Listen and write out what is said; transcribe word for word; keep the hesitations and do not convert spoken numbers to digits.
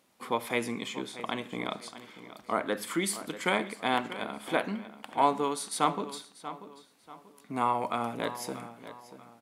for phasing issues or anything else. Alright, let's freeze the track and uh, flatten all those samples. Now uh, let's uh,